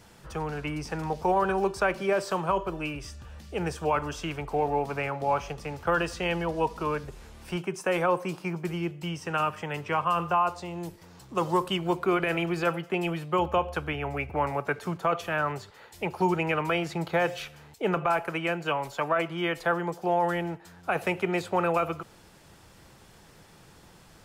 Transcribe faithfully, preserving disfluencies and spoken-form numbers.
Opportunities, and McLaurin, it looks like he has some help at least in this wide receiving core over there in Washington. Curtis Samuel looked good. If he could stay healthy, he could be a decent option. And Jahan Dotson, the rookie, looked good, and he was everything he was built up to be in week one with the two touchdowns, including an amazing catch in the back of the end zone. So right here, Terry McLaurin, I think in this one he'll have a good